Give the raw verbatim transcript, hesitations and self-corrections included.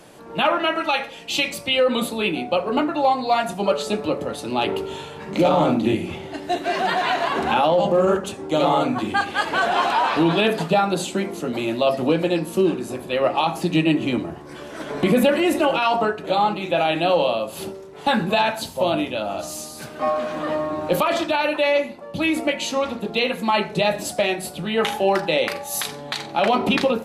Now remembered like Shakespeare or Mussolini, but remembered along the lines of a much simpler person like Gandhi. Albert Gandhi. Who lived down the street from me and loved women and food as if they were oxygen and humor. Because there is no Albert Gandhi that I know of, and that's funny to us. If I should die today, please make sure that the date of my death spans three or four days. I want people to